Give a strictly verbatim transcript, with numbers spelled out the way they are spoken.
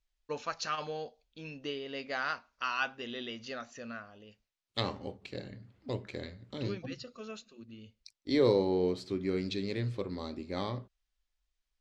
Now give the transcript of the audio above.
lo facciamo in delega a delle leggi nazionali. Ah, ok, ok. Ah, Tu in- invece cosa studi? Io studio ingegneria informatica